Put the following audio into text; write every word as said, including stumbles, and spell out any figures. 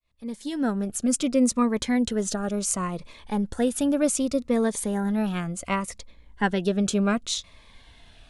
In a few moments, Mister Dinsmore returned to his daughter's side, and placing the receipted bill of sale in her hands, asked, "Have I given too much?"